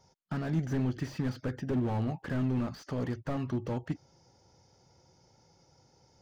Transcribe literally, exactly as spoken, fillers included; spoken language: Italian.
Analizza i moltissimi aspetti dell'uomo creando una storia tanto utopica